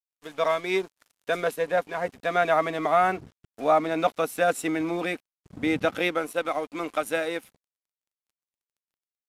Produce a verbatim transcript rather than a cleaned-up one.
بالبراميل تم استهداف ناحية الثمانية عام نمعان ومن النقطة السادسة من مورك بتقريبا سبع أو ثمان قذائف